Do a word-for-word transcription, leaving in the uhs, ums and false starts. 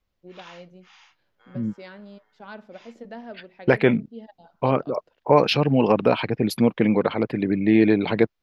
وده عادي. مم. بس يعني مش عارفة، بحس دهب والحاجات دي لكن فيها اه خروج لا، اكتر. اه شرم والغردقه حاجات السنوركلينج والرحلات اللي بالليل، الحاجات